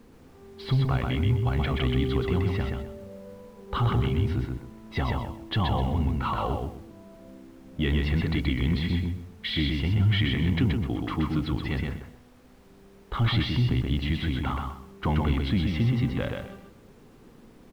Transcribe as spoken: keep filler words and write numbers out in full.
松柏林环绕着一座雕像，它的名字叫赵孟陶。眼前的这个园区是咸阳市人民政府出资组建的，它是西北地区最大、装备最先进的